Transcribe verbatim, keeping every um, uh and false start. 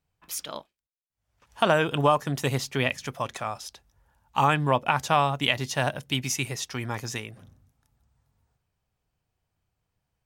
App Store. Hello and welcome to the History Extra podcast. I'm Rob Attar, the editor of B B C History magazine.